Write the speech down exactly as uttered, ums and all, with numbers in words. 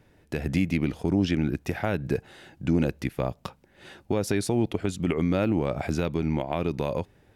تهديدي بالخروج من الاتحاد دون اتفاق. وسيصوت حزب العمال وأحزاب المعارضة